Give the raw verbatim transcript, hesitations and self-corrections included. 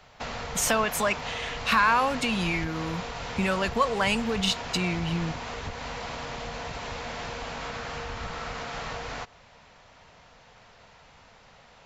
So it's like, how do you, you know, like what language do you